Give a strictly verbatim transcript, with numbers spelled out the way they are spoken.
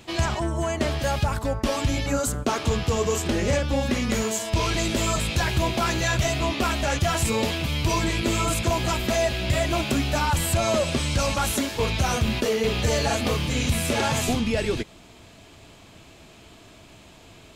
Hubo en el trabajo Publinews, va con todos, lee Publinews. Publinews te acompaña en un pantallazo. Publinews con café en un tuitazo. Lo más importante de las noticias. Un diario de